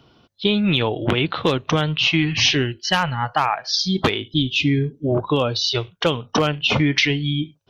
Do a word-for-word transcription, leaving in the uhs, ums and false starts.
因纽维克专区是加拿大西北地区五个行政专区之一。